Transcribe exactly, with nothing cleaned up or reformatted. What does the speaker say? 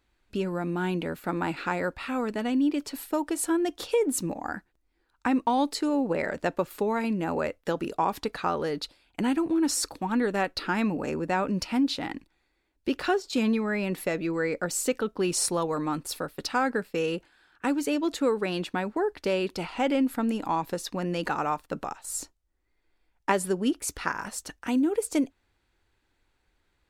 be a reminder from my higher power that I needed to focus on the kids more. I'm all too aware that before I know it, they'll be off to college, and I don't want to squander that time away without intention. Because January and February are cyclically slower months for photography, I was able to arrange my workday to head in from the office when they got off the bus. As the weeks passed, I noticed an